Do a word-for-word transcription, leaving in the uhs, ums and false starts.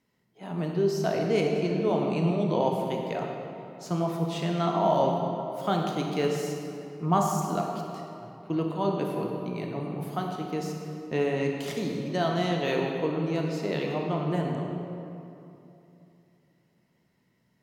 Ja, men du säger det till dem i Nordafrika som har fått känna av Frankrikes masslakt på lokalbefolkningen och Frankrikes eh, krig där nere och kolonialisering av de länderna.